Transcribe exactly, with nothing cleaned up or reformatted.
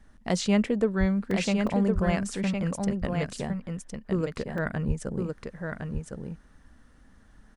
As she entered the room, Grushenka only glanced for an instant at Mitya, who looked at her uneasily. Who looked at her uneasily.